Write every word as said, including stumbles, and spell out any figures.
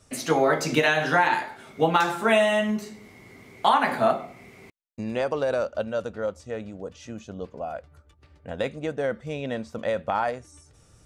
store to get out of drag. Well, my friend Annika. Never let a, another girl tell you what you should look like. Now, they can give their opinion and some advice,